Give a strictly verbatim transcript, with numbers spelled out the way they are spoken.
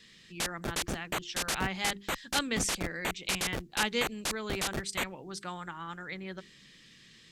year, I'm not exactly sure, I had a miscarriage, and I didn't really understand what was going on or any of the